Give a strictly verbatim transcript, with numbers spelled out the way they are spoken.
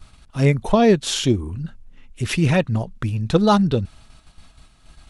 I inquired soon if he had not been to London.